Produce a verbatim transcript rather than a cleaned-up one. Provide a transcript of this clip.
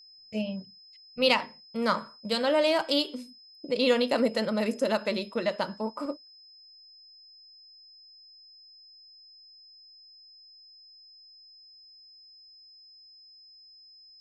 Sí. Mira, no, yo no lo he leído y irónicamente no me he visto la película tampoco.